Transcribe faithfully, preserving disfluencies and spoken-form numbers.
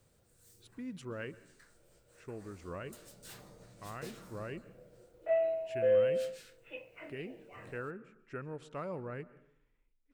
Speed's right. Shoulders right. Eyes right. Chin right. Gait, carriage, general style right.